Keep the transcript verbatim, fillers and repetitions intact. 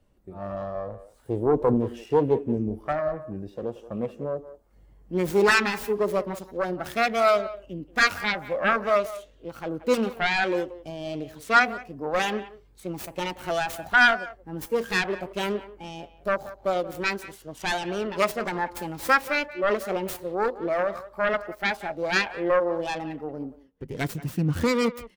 השכירות עוד נחשבת נמוכה, זה שלוש אלף וחמש מאות. נזילה מהסוג הזה, כמו שאנחנו רואים בחדר, עם פחד ועובש, לחלוטין יכולה להיחשב כגורם שמסכן את חיי השוכר, והמשכיר חייב לתקן תוך פרק זמן של שלושה ימים. יש לו גם אופציה נוספת, לא לשלם שכירות לאורך כל התקופה שהדירה לא ראויה למגורים. בדירת שותפים אחרת,